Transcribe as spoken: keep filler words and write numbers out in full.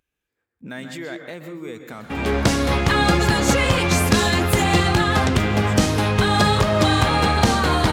Nigeria Everywhere campaign.